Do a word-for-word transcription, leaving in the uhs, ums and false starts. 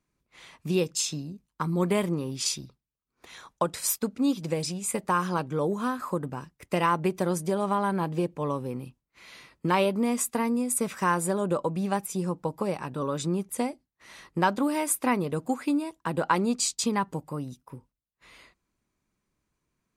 Větší a modernější. Od vstupních dveří se táhla dlouhá chodba, která byt rozdělovala na dvě poloviny. Na jedné straně se vcházelo do obývacího pokoje a do ložnice, na druhé straně do kuchyně a do Aniččina pokojíku.